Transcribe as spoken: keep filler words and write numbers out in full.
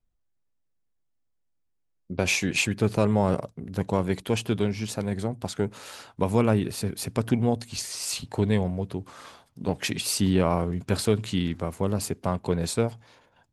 Bah, je suis, je suis totalement euh, d'accord avec toi. Je te donne juste un exemple parce que bah voilà, il- c'est c'est pas tout le monde qui s'y connaît en moto. Donc, si- s'il y a une personne qui, bah voilà, c'est pas un connaisseur,